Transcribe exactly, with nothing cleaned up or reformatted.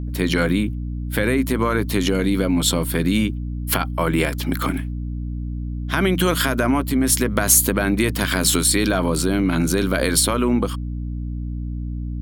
تجاری، فریت بار تجاری و مسافری فعالیت میکنه. همینطور خدماتی مثل بسته‌بندی تخصصی لوازم منزل و ارسال اون به